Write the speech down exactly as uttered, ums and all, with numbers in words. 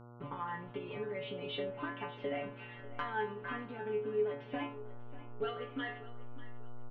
on the Immigration Nation podcast today. Um, Connie, do you have anything you'd like to say? Well, it's my